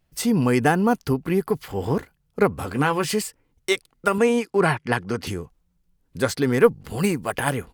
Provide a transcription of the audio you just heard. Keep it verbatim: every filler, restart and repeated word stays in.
छिः मैदानमा थुप्रिएको फोहोर र भग्नावशेष एकदमै उराठ लाग्दो थियो जसले मेरो भुँडी बटार्यो।